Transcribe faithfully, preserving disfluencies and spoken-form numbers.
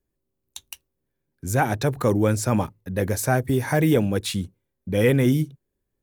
Za a tafka ruwan sama daga safe har yammaci da yanayi